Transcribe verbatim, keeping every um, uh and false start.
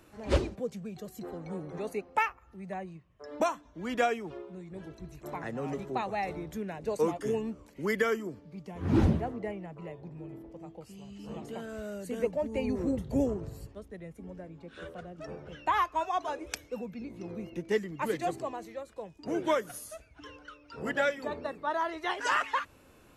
Anybody wey just see for road, just say pa without you. Ba without you. No, you no go put the pa. I know the pa why they do now. Just okay. My own. Without you. Without you. That without you na be like good morning for Port Harcourt. So if they can't tell you who goes, just tell them say mother rejected, father rejected. Ta come on, buddy. They go believe your way. They tell him. As you just come, as you just come. Who goes? Without you. Rejected, father rejected.